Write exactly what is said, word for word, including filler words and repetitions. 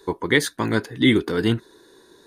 Euroopa keskpangad liigutavad int-